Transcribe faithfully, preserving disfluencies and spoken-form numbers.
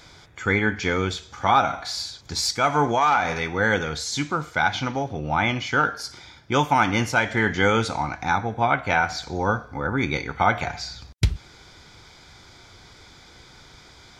Trader Joe's products. Discover why they wear those super fashionable Hawaiian shirts. You'll find Inside Trader Joe's on Apple Podcasts or wherever you get your podcasts.